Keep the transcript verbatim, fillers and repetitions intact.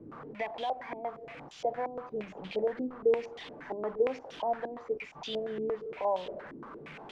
The club has several teams, including those for those under sixteen years old.